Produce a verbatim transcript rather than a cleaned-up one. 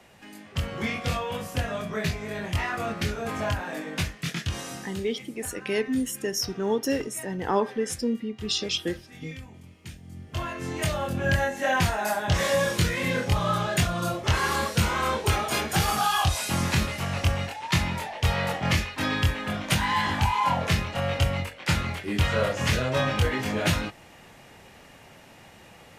Ein wichtiges Ergebnis der Synode ist eine Auflistung biblischer Schriften. It's a celebration.